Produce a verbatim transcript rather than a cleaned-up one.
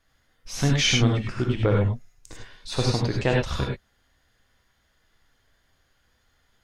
cinq chemin du Clos du Ballon, soixante-quatre